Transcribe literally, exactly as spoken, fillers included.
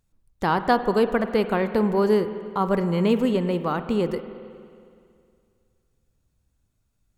தாத்தா புகைப்படத்தை கழட்டும்போது அவரின் நினைவு என்னை வாட்டியது.